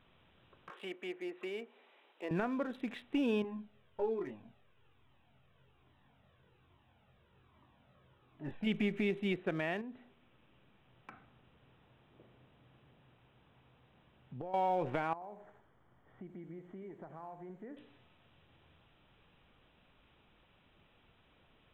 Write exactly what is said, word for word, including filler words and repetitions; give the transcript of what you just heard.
C P V C. And number sixteen, O-ring. The C P V C cement, ball valve, C P V C is a half inches.